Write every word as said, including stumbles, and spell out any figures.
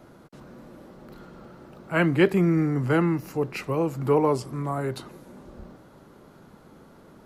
I'm getting them for twelve dollars a night.